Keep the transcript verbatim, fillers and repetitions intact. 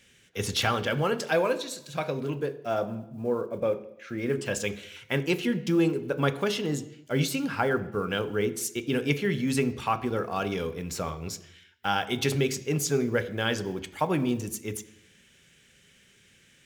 it's a challenge. I wanted to, I wanted just to talk a little bit um, more about creative testing. And if you're doing, my question is, are you seeing higher burnout rates? You know, if you're using popular audio in songs, uh, it just makes it instantly recognizable, which probably means it's it's